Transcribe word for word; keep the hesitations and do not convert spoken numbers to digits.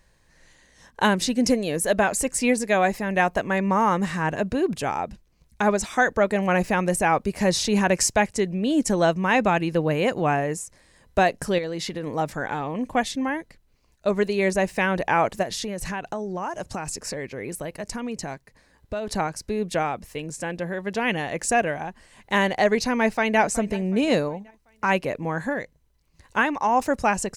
Um, she continues, about six years ago, I found out that my mom had a boob job. I was heartbroken when I found this out because she had expected me to love my body the way it was, but clearly she didn't love her own, question mark. Over the years, I found out that she has had a lot of plastic surgeries like a tummy tuck, Botox, boob job, things done to her vagina, et cetera. And every time I find out something new, I get more hurt. I'm all for plastic